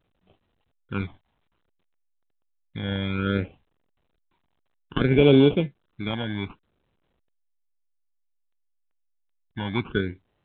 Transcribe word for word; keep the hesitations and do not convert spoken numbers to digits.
ها. آه، عارف جبل موسى؟ جبل موسى موجود فين؟